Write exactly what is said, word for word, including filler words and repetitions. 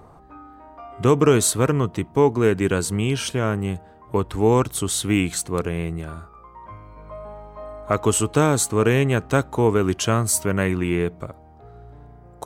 Dobro je svrnuti pogled i razmišljanje o Tvorcu svih stvorenja. Ako su ta stvorenja tako veličanstvena i lijepa,